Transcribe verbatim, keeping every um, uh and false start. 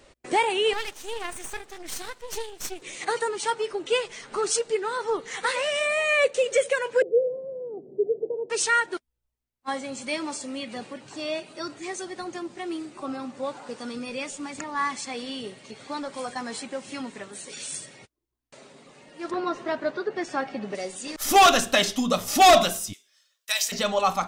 Peraí, olha aqui, a assessora tá no shopping, gente. Ela tá no shopping com o quê? Com o chip novo. Aê! Quem disse que eu não podia? Quem disse que tava fechado? Ó, gente, dei uma sumida porque eu resolvi dar um tempo pra mim. Comer um pouco, porque eu também mereço, mas relaxa aí, que quando eu colocar meu chip eu filmo pra vocês. E eu vou mostrar pra todo o pessoal aqui do Brasil... Foda-se, Testuda, foda-se! Testa de amolar